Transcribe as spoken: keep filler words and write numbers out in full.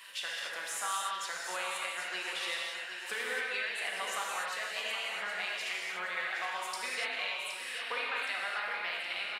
church with her songs, her voice, and her leadership. Through her years at Hillsong Worship and her mainstream career of almost two decades, where you might know her by her maiden name,